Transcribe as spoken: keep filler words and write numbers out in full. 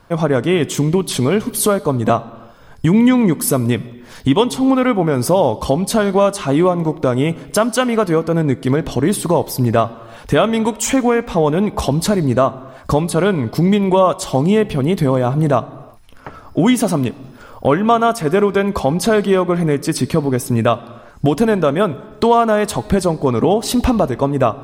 활약이 중도층을 흡수할 겁니다. 육육육삼님, 이번 청문회를 보면서 검찰과 자유한국당이 짬짬이가 되었다는 느낌을 버릴 수가 없습니다. 대한민국 최고의 파워는 검찰입니다. 검찰은 국민과 정의의 편이 되어야 합니다. 오이사삼님, 얼마나 제대로 된 검찰개혁을 해낼지 지켜보겠습니다. 못 해낸다면 또 하나의 적폐 정권으로 심판받을 겁니다.